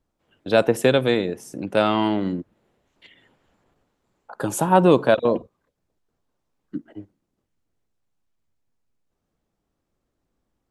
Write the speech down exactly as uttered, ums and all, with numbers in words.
Já é a terceira vez. Então, cansado, quero.